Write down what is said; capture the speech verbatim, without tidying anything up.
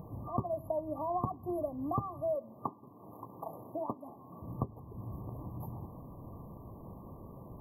I'm going to show you how I do it in my head. Here I go.